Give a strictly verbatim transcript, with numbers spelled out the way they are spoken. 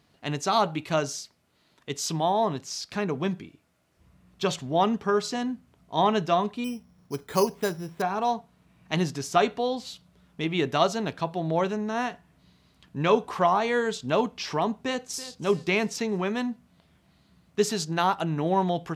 And it's odd because it's small and it's kind of wimpy. Just one person on a donkey with coats as the saddle, and his disciples, maybe a dozen, a couple more than that. No criers, no trumpets, no dancing women. This is not a normal procession.